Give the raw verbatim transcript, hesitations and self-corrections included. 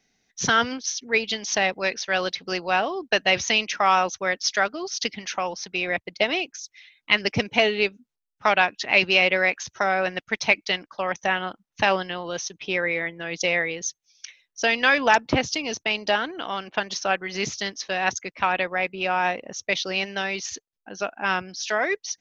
Some regions say it works relatively well, but they've seen trials where it struggles to control severe epidemics, and the competitive product Aviator X Pro and the protectant chlorothalonil are superior in those areas. So no lab testing has been done on fungicide resistance for Ascochyta rabii, especially in those um, strobes.